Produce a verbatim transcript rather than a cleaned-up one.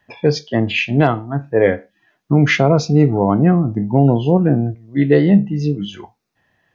Tafaska n ccna atrar n umecras di Buɣni deg unẓul n lwilaya n Tizi Uzzu.